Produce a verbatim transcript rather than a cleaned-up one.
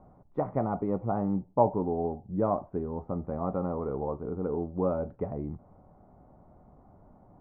Jack and Abby are playing Boggle or Yahtzee or something. I don't know what it was. It was a little word game.